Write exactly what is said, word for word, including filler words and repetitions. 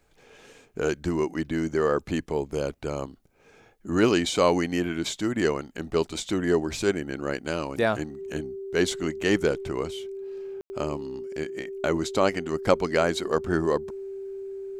uh, do what we do. There are people that um, really saw we needed a studio and, and built a studio we're sitting in right now, and, yeah. and, and basically gave that to us. Um, it, it, I was talking to a couple guys that were up here who are